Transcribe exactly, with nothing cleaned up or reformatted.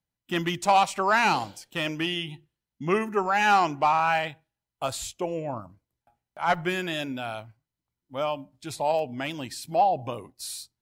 can be tossed around, can be moved around by a storm. I've been in, uh, well, just all mainly small boats